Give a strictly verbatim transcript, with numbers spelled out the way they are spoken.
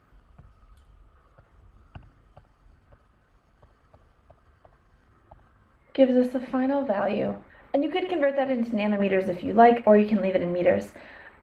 gives us a final value. And you could convert that into nanometers if you like, or you can leave it in meters.